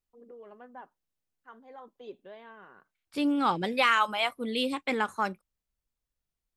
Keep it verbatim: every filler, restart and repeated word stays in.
ฟังดูแล้วมันแบบทำให้เราติดด้วยอ่ะจริงเหรอมันยาวไหมอะคุณลี่ถ้าเป็นละคร